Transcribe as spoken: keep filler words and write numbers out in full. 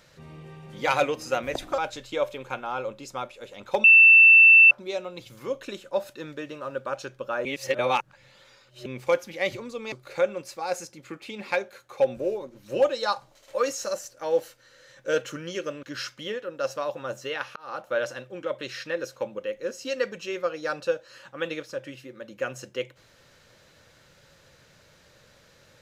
Ja, hallo zusammen, herzlich willkommen hier auf dem Kanal und diesmal habe ich euch ein Kombo. Hatten wir ja noch nicht wirklich oft im Building on a Budget Bereich. Freut es mich eigentlich umso mehr zu können, und zwar ist es die Protein Hulk Combo. Wurde ja äußerst auf äh, Turnieren gespielt und das war auch immer sehr hart, weil das ein unglaublich schnelles Combo-Deck ist. Hier in der Budget-Variante. Am Ende gibt es natürlich wie immer die ganze Deck.